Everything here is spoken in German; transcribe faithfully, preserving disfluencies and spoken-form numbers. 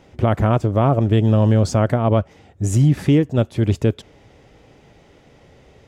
Plakate waren wegen Naomi Osaka, aber sie fehlt natürlich der